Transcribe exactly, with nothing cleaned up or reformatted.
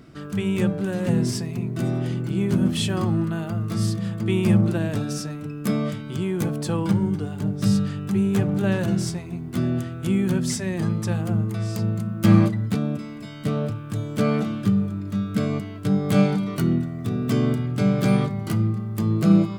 Be a blessing, you have shown us. Be a blessing, you have told us. Be a blessing, you have sent us.